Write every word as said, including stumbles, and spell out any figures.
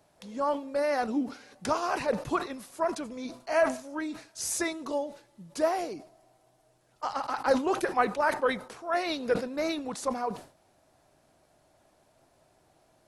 young man who God had put in front of me every single day. I, I looked at my BlackBerry praying that the name would somehow